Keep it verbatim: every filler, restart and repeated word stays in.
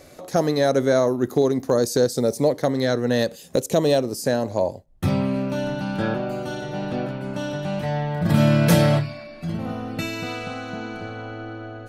coming out of our recording process, and that's not coming out of an amp, that's coming out of the sound hole.